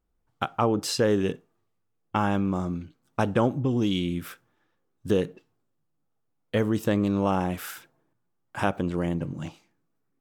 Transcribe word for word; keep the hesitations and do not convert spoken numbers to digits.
I would say that I'm, um, I don't believe that everything in life happens randomly.